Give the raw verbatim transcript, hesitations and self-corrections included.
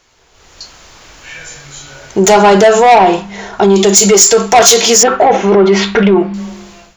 давай давай а не то тебе сто пачек языков вроде сплю